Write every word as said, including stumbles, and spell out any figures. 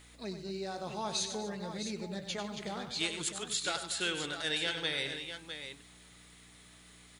The uh, the highest scoring of any of the N A B Challenge games. Yeah, it was good stuff too, and, and a young man. And a young man